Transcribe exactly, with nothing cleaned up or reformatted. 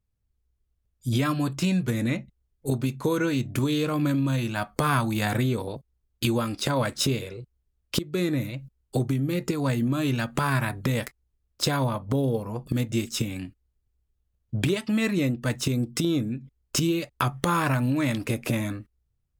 Yamo tin bene obikodo I dwiro me mail apar wi aryo I wang cawa acel ki bene obimete wa I mail apar adek cawa aboro me dieceng. Biek me rieny pa ceng tin tye apar ang'wen keken.